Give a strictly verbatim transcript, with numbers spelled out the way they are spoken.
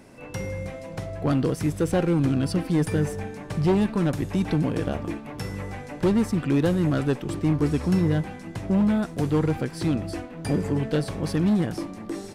Cuando asistas a reuniones o fiestas, llega con apetito moderado. Puedes incluir, además de tus tiempos de comida, una o dos refacciones con frutas o semillas.